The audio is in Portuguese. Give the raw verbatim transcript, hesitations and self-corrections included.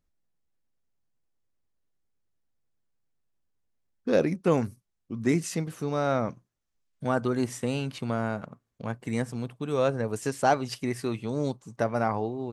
Cara, então, eu desde sempre fui uma, um adolescente, uma, uma criança muito curiosa, né? Você sabe, a gente cresceu junto, tava na rua.